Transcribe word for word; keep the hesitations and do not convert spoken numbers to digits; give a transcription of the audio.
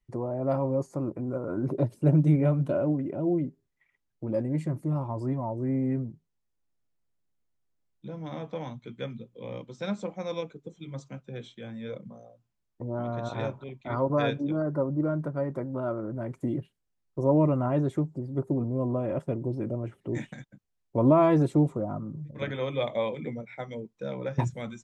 ده يا لهوي اصلا ال- ال- الافلام دي جامده قوي قوي، والانيميشن فيها عظيم عظيم. لا ما اه طبعا كانت جامده، آه، بس انا سبحان الله كطفل ما سمعتهاش يعني، لا ما ما كانش ليها يا الدور الكبير اهو في بقى، دي حياتي يعني. بقى طب دي بقى انت فايتك بقى منها كتير. تصور انا عايز اشوف ديسبيكابل مي، والله اخر جزء ده ما شفتوش. والله عايز اشوفه يا عم. الراجل اقول له اقول له ملحمه وبتاع ولا يسمع دي.